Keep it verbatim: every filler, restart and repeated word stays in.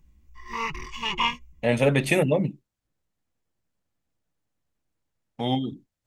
É Angela Bettina o nome? Ui.